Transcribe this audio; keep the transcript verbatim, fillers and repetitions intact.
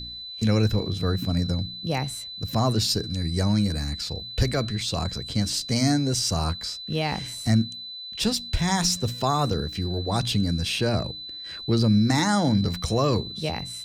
You know what I thought was very funny, though? Yes. The father's sitting there yelling at Axel, pick up your socks. I can't stand the socks. Yes. And just past the father, if you were watching in the show, was a mound of clothes. Yes.